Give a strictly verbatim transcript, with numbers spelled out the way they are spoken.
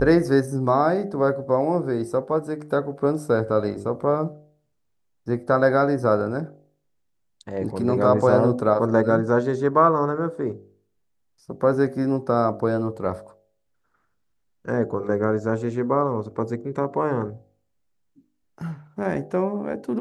três vezes mais, tu vai comprar uma vez. Só pra dizer que tá comprando certo ali. Só pra dizer que tá legalizada, né? É, E que quando não tá apoiando o legalizar, quando tráfico, né? legalizar G G balão, né, meu filho? Só pra dizer que não tá apoiando o tráfico. É, quando legalizar G G balão, você pode dizer que não tá apoiando. É, então é tudo